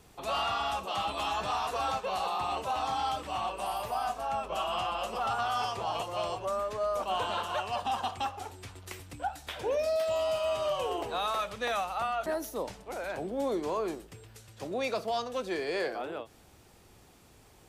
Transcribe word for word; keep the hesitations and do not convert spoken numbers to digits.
아, 좋네요. 아, 했어. 그래. 정국이, 정국이가 소화하는 거지. 맞아.